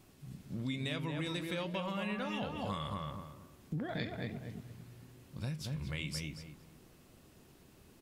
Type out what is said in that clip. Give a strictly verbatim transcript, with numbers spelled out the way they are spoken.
we never, we never really, really fell behind at all, huh? Right. Well, that's, that's amazing. amazing.